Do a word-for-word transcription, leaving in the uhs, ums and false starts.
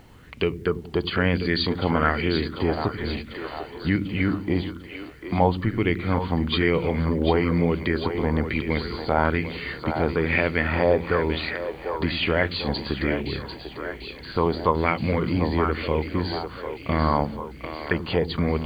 The, the the transition coming out here is discipline. You you it, most people that come from jail are way more disciplined than people in society because they haven't had those distractions to deal with. So it's a lot more easier to focus. Um, they catch more